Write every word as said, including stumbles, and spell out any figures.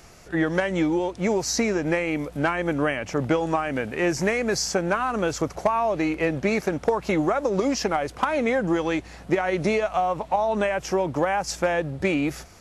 your menu, you will, you will see the name Niman Ranch, or Bill Niman. His name is synonymous with quality in beef and pork. He revolutionized, pioneered really, the idea of all-natural, grass-fed beef.